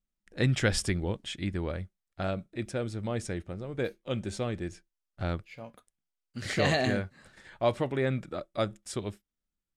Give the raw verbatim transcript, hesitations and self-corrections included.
interesting watch either way. Um, in terms of my save plans, I'm a bit undecided. Um, shock, shock. Yeah, I'll probably end. I've sort of